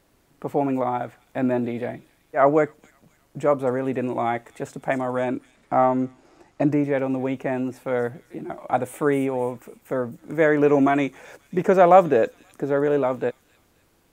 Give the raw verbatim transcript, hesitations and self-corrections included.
performing live, and then DJing. I worked jobs I really didn't like just to pay my rent, um, and D J'd on the weekends for, you know, either free or for very little money because I loved it, because I really loved it.